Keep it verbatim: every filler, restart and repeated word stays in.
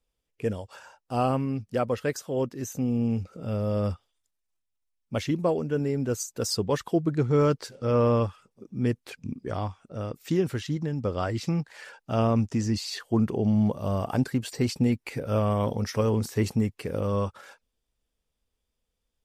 Genau. Ähm, ja, Bosch Rexroth ist ein äh, Maschinenbauunternehmen, das, das zur Bosch-Gruppe gehört, äh, mit ja, äh, vielen verschiedenen Bereichen, ähm, die sich rund um äh, Antriebstechnik äh, und Steuerungstechnik äh,